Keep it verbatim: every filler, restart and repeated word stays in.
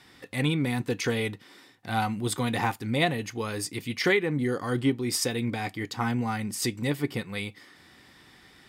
any Mantha trade um, was going to have to manage was if you trade him, you're arguably setting back your timeline significantly.